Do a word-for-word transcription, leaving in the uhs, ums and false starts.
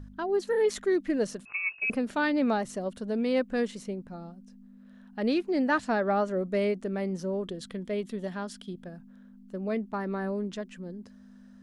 I was very scrupulous at confining myself to the mere purchasing part, and even in that I rather obeyed the men's orders conveyed through the housekeeper than went by my own judgment.